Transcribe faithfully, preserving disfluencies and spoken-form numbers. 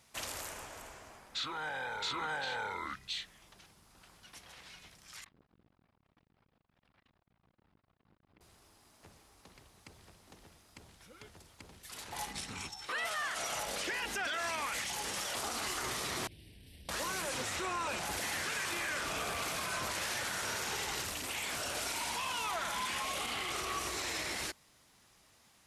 Charge! Charge! Cancel! They're on! Fire destroyed! Get in here! More!